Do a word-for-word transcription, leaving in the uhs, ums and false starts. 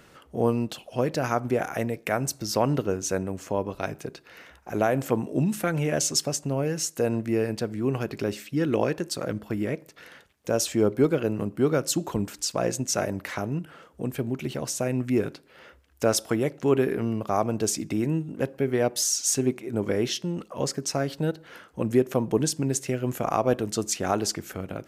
Und heute haben wir eine ganz besondere Sendung vorbereitet. Allein vom Umfang her ist es was Neues, denn wir interviewen heute gleich vier Leute zu einem Projekt, das für Bürgerinnen und Bürger zukunftsweisend sein kann und vermutlich auch sein wird. Das Projekt wurde im Rahmen des Ideenwettbewerbs Civic Innovation ausgezeichnet und wird vom Bundesministerium für Arbeit und Soziales gefördert.